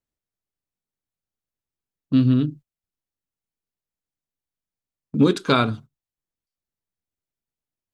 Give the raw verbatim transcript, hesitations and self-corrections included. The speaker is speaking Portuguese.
Uhum. Muito caro.